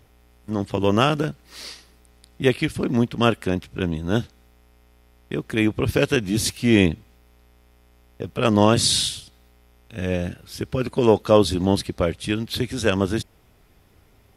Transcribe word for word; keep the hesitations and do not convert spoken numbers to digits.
não falou nada. E aqui foi muito marcante para mim, né? Eu creio, o profeta disse que é para nós, é, você pode colocar os irmãos que partiram, se você quiser, mas